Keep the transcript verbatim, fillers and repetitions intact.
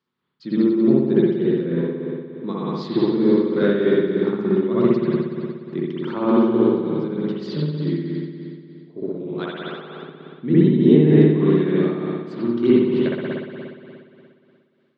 自分の持ってる系で、まあ、仕事のプライベートで完全に分けちゃうっていうカードを全部消しちゃうっていう方法もありかな。目に見えないところでは、そのゲームを開く。